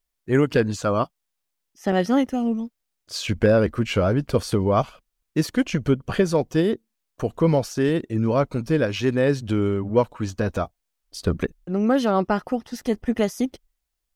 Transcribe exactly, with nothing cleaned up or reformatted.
Hello Camille, ça va? Ça va bien et toi, Romain? Super, écoute, je suis ravi de te recevoir. Est-ce que tu peux te présenter pour commencer et nous raconter la genèse de Work with Data, s'il te plaît? Donc moi, j'ai un parcours tout ce qui est plus classique.